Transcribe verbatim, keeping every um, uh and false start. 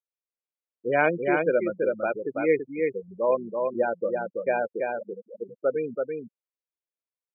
E anche, e anche se la maggior parte di essi sono donne, donne, a caso, assolutamente